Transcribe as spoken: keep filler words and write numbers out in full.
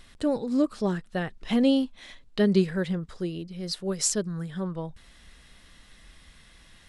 "Don't look like that, Penny," Dundee heard him plead, his voice suddenly humble.